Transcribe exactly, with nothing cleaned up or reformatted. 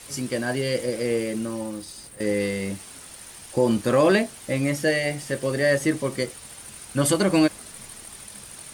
sin que nadie eh, eh, nos eh, controle en ese, se podría decir, porque nosotros con